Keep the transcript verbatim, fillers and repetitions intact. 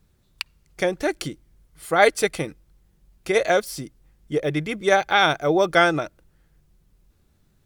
Kentucky Fried Chicken (K F C) yɛ adidibea a ɛwɔ Ghana.